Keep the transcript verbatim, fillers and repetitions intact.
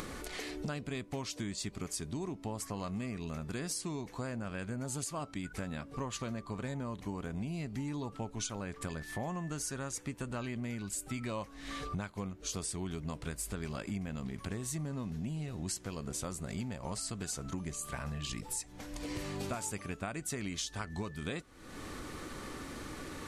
Najpre, poštujući proceduru, poslala mail na adresu koja je navedena za sva pitanja. Prošlo je neko vreme, odgovora nije bilo, pokušala je telefonom da se raspita da li je mail stigao. Nakon što se uljudno predstavila imenom i prezimenom, nije uspela da sazna ime osobe sa druge strane žice. Ta sekretarica ili šta god već